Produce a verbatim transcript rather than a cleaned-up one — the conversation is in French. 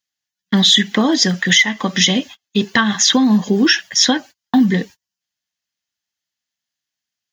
On suppose que chaque objet est peint soit en rouge, soit en bleu.